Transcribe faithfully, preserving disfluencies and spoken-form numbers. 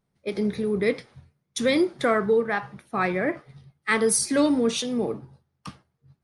It included twin-turbo rapid-fire and a slow-motion mode.